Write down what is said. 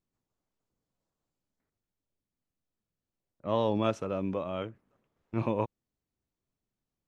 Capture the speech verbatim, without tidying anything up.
اه مثلا بقى.